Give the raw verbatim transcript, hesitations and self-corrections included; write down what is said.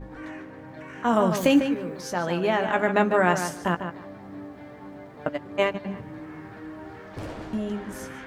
Oh, thank you, Sally. Yeah, I remember us. Uh, and needs